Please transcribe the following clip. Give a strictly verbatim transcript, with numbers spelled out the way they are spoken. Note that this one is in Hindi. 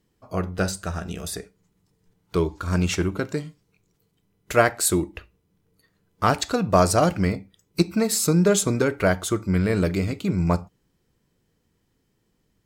और दस कहानियों से। तो कहानी शुरू करते हैं। Track suit. आजकल बाजार में इतने सुंदर सुंदर ट्रैक सूट मिलने लगे हैं कि मत